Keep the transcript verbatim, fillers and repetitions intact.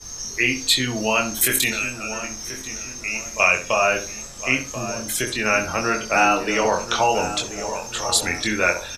eight two one, five nine eight five five, eight two one, five nine hundred. Uh, Lior, call him tomorrow. Trust me, do that.